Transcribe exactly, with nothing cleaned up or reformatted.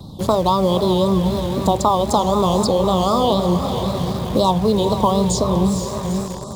for it already, and that's all that's on our minds right now, and yeah, we need the points, and